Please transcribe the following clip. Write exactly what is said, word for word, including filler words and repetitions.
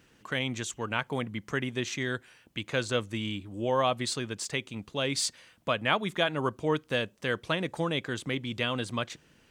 Ukraine just were not going to be pretty this year because of the war, obviously, that's taking place. But now we've gotten a report that their plant at Corn Acres may be down as much